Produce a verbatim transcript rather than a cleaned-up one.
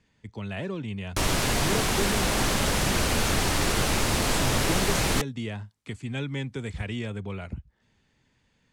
con la aerolínea. El día que finalmente dejaría de volar.